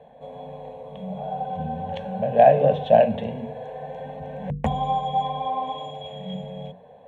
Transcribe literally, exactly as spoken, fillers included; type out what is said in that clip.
My guy was chanting.